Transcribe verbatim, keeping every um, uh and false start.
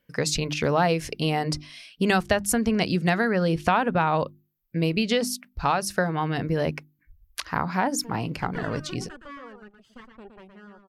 has changed your life. And, you know, if that's something that you've never really thought about, maybe just pause for a moment and be like, how has my encounter with Jesus